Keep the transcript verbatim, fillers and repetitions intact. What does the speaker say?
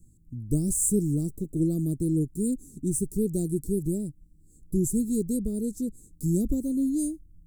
दस लक्ख कोला मते लोकें इस खेढा गी खेढेआ ऐ। तुसें गी एह्दे बारे च कि'यां पता नेईं ऐ?